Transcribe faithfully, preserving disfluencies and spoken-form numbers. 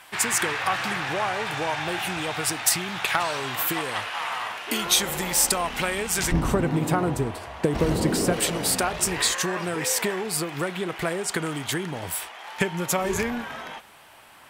Go utterly wild while making the opposite team cower in fear. Each of these star players is incredibly talented. They boast exceptional stats and extraordinary skills that regular players can only dream of. Hypnotizing?